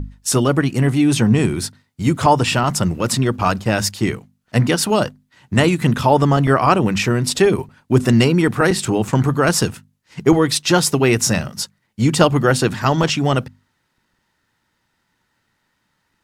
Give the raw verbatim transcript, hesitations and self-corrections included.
Celebrity interviews or news, you call the shots on what's in your podcast queue. And guess what? Now you can call them on your auto insurance too with the Name Your Price tool from Progressive. It works just the way it sounds. You tell Progressive how much you want to pay.